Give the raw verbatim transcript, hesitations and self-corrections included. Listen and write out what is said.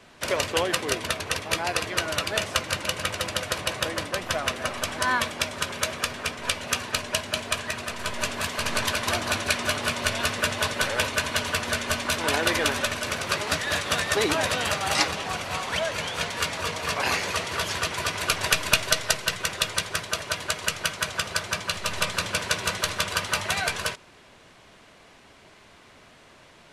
Fell sorry for you. Oh, no, they're giving it a miss. Big, big fella now. Ah. Oh, now they're gonna see.